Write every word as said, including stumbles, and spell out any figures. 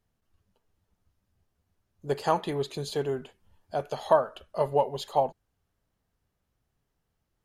The county was considered at the heart of what was called